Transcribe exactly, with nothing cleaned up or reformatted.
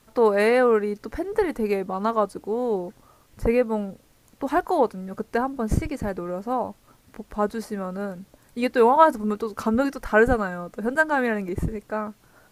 또 에어리 또 팬들이 되게 많아가지고 재개봉 또 할 거거든요. 그때 한번 시기 잘 노려서 보- 봐주시면은 이게 또 영화관에서 보면 또 감독이 또 다르잖아요. 또 현장감이라는 게 있으니까